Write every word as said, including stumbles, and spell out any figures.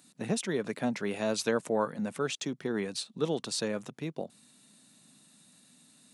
The history of the country has, therefore, in the first two periods, little to say of the people.